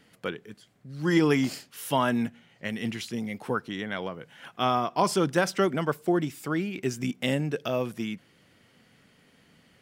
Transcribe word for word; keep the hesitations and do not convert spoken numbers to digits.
but it's really fun and interesting and quirky, and I love it. Uh, also, Deathstroke number forty-three is the end of the